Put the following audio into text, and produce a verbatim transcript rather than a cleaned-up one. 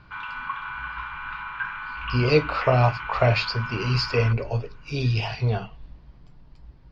The aircraft crashed at the east end of E Hangar.